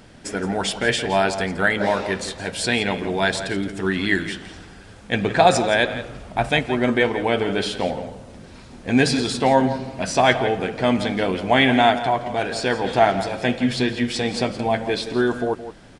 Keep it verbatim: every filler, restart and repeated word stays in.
that are more specialized in grain markets have seen over the last two, three years. And because of that, I think we're going to be able to weather this storm. And this is a storm, a cycle that comes and goes. Wayne and I have talked about it several times. I think you said you've seen something like this three or four